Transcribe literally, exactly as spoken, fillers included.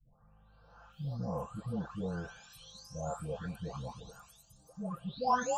No, no, no, no, no, no, no, no, no, no,